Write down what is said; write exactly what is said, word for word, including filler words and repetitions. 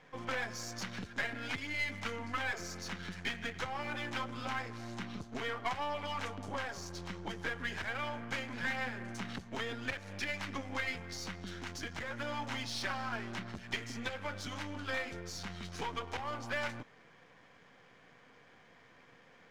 Best and leave the rest in the garden of life. We're all on a quest with every helping hand. We're lifting the weights, together we shine. It's never too late for the bonds that